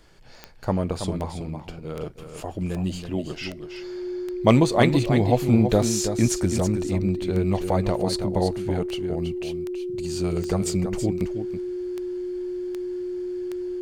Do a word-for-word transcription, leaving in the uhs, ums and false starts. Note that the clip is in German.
kann man das kann so man machen. Das so und äh, warum denn nicht? Logisch. Logisch. Man muss man eigentlich muss nur eigentlich hoffen, dass, dass insgesamt, insgesamt eben äh, noch weiter noch ausgebaut, ausgebaut wird, wird und, und diese ganzen, ganzen toten, toten